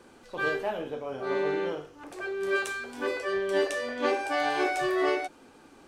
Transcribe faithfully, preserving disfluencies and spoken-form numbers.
Faut faire ça, je sais pas.